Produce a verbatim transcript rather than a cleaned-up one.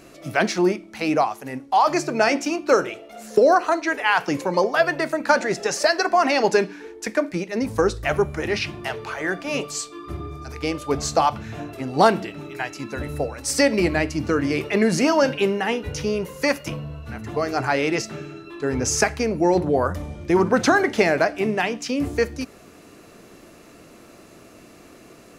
eventually paid off. And in August of nineteen thirty, four hundred athletes from eleven different countries descended upon Hamilton to compete in the first ever British Empire Games. Now, the Games would stop in London in nineteen thirty-four, in Sydney in nineteen thirty-eight, and New Zealand in nineteen fifty. And after going on hiatus during the Second World War, they would return to Canada in nineteen fifty.